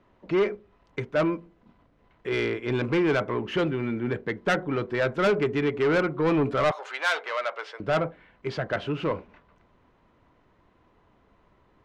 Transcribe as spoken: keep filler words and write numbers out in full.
que están eh, en el medio de la producción de un, de un espectáculo teatral que tiene que ver con un trabajo final que van a presentar. ¿Es acaso?